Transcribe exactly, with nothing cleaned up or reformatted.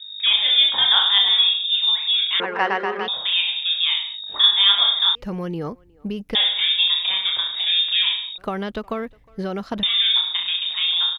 ধমনীয় বিজ্ঞান কৰ্ণাটকৰ জনসাধাৰণ